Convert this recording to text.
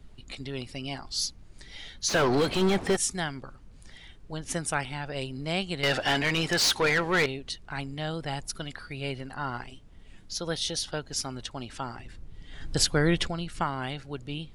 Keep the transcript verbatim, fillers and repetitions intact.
you can do anything else. So looking at this number, when since I have a negative underneath a square root, I know that's going to create an I. So let's just focus on the twenty-five. The square root of twenty-five would be